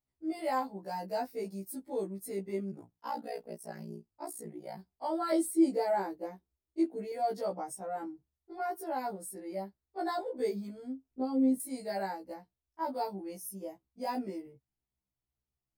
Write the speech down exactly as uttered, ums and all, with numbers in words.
mmiri ahụ ga-agafe gị tupu o rute ebe m nọ. Agụ ekwetaghị. Ọ sịrị ya, ọnwa isii gara aga i kwuru ihe ọjọọ gbasara m. Nwa atụrụ ahụ sịrị ya, mana amụbeghị m n'ọnwa isii gara aga. Agụ ahụ wee sị ya, ya mere